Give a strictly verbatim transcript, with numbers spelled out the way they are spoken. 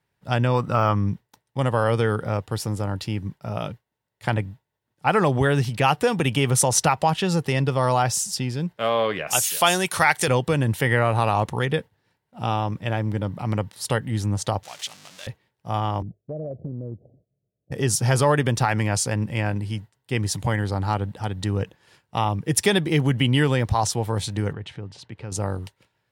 I know um, one of our other uh, persons on our team uh, kind of, I don't know where he got them, but he gave us all stopwatches at the end of our last season. Oh, yes. I yes. finally cracked it open and figured out how to operate it. Um, and I'm going to I'm gonna start using the stopwatch on Monday. Um, one of our teammates is, has already been timing us, and, and he gave me some pointers on how to how to do it. Um, it's going to be, it would be nearly impossible for us to do at Richfield just because our